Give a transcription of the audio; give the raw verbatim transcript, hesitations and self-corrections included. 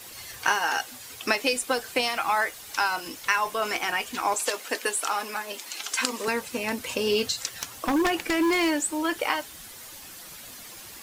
uh, my Facebook fan art um, album, and I can also put this on my Tumblr fan page. Oh my goodness, look at